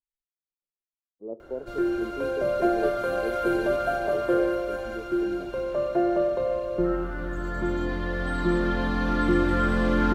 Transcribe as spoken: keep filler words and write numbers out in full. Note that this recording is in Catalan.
Les forces conjuntes produeixen creixement a causa de les plantilles combinades.